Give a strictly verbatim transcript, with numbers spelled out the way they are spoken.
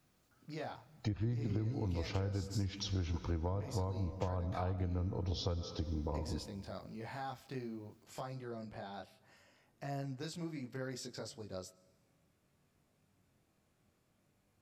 Die Regelung unterscheidet nicht zwischen Privatwagen, Bahn, eigenen oder sonstigen Wagen. Existing tone. You have to find your own path. And this movie very successfully does